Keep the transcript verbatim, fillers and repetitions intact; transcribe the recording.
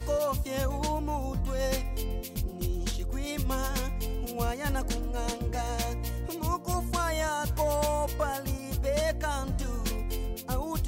kofye umutwe nishikwima wayana kunganga mukufa yako palibe kantu